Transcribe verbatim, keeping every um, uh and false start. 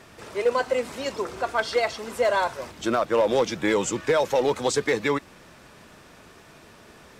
Ele é um atrevido, um cafajeste, um miserável. Diná, pelo amor de Deus, o Theo falou que você perdeu...